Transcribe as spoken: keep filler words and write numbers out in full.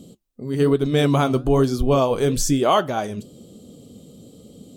We're here with the man behind the boards as well, M C, our guy, M C.